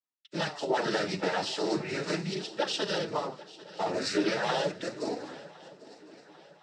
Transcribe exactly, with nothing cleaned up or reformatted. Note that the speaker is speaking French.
La croix de la libération lui est remise personnellement par le général de Gaulle.